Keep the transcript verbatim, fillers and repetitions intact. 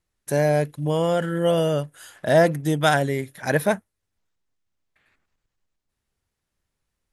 تاك مرة اكدب عليك، عارفها؟